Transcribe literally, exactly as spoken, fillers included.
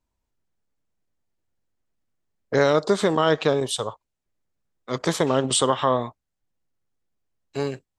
يعني اتفق معاك يعني بصراحة. اتفق معاك بصراحة. مم.